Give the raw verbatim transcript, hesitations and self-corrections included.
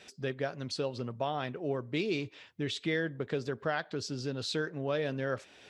they've gotten themselves in a bind, or B, they're scared because their practice is in a certain way and they're